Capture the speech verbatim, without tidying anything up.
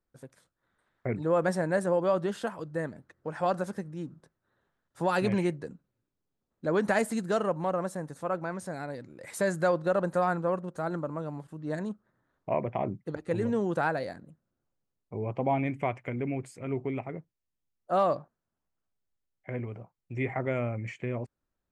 فكره. حلو. اللي هو مثلا نازل هو بيقعد يشرح قدامك، والحوار ده فكره جديد، فهو عاجبني ماشي. جدا. لو انت عايز تيجي تجرب مره مثلا تتفرج معايا مثلا على الاحساس ده وتجرب، انت طبعا برضه بتتعلم برمجه المفروض يعني، اه بتعلم. يبقى كلمني هو وتعالى يعني. هو طبعا ينفع تكلمه وتسأله كل حاجة؟ اه. حلو، ده دي حاجة مش ليا أصلا.